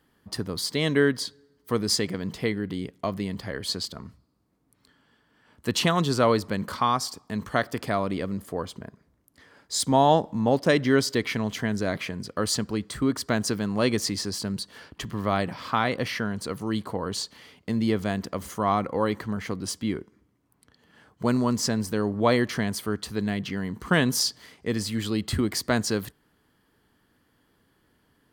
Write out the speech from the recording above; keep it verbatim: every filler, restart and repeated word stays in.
to those standards for the sake of integrity of the entire system. The challenge has always been cost and practicality of enforcement. Small, multi-jurisdictional transactions are simply too expensive in legacy systems to provide high assurance of recourse in the event of fraud or a commercial dispute. When one sends their wire transfer to the Nigerian prince, it is usually too expensive